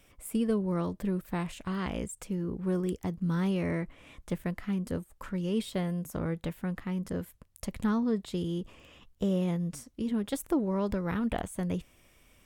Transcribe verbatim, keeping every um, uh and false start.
see the world through fresh eyes, to really admire different kinds of creations or different kinds of technology and, you know, just the world around us. And they